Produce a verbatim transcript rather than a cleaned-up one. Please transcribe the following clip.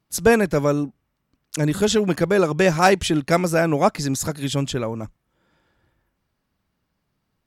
צבנת, אבל אני חושב שהוא מקבל הרבה הייפ של כמה זה היה נורא, כי זה משחק ראשון של העונה.